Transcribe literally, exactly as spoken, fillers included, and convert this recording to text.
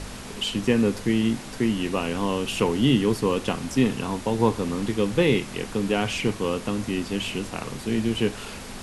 时间的推推移吧，然后手艺有所长进，然后包括可能这个味也更加适合当地一些食材了，所以就是